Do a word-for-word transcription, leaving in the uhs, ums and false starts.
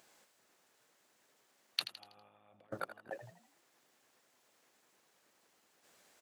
Ah, bacana.